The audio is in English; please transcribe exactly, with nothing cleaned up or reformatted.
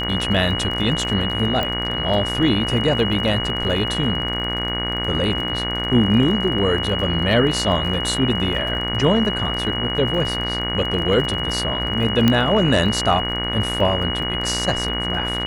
Each man took the instrument he liked, and all three together began to play a tune. The ladies, who knew the words of a merry song that suited the air, joined the concert with their voices, but the words of the song made them now and then stop and fall into excessive laughter.